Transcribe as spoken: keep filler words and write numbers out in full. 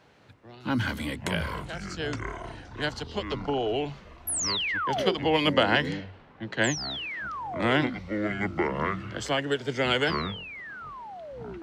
I'm having a go. You have to, you have to put the ball. You have to put the ball in the bag. Okay. All right. Put the ball in the bag. Let's like a bit to the driver.